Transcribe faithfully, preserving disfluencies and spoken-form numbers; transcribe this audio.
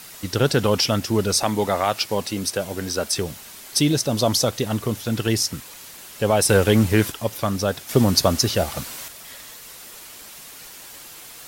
Die dritte Deutschlandtour des Hamburger Radsportteams der Organisation. Ziel ist am Samstag die Ankunft in Dresden. Der Weiße Ring hilft Opfern seit fünfundzwanzig Jahren.